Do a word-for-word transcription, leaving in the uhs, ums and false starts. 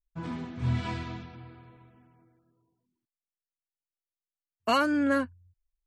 Анна